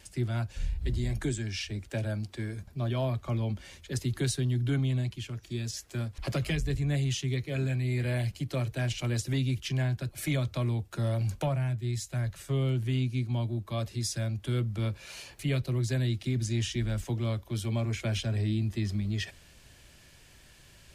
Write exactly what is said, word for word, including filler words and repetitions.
fesztivál egy ilyen közösségteremtő nagy alkalom, és ezt így köszönjük Dömének is, aki ezt hát a kezdeti nehézségek ellenére kitartással ezt végigcsinálta. Fiatalok parádézták föl végig magukat, hiszen több fiatalok zenei képzésével foglalkozó marosvásárhelyi intézmény is